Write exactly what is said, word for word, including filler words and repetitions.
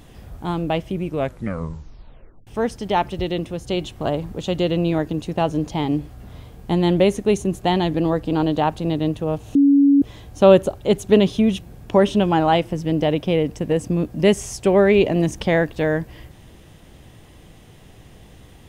um, by Phoebe Gloeckner. First adapted it into a stage play, which I did in New York in two thousand ten. And then basically since then I've been working on adapting it into a f so it's it's been a huge portion of my life has been dedicated to this mo this story and this character.